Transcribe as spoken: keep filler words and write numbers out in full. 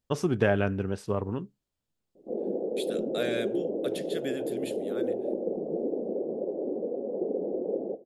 Nasıl bir değerlendirmesi var bunun? İşte e, bu açıkça belirtilmiş mi? Yani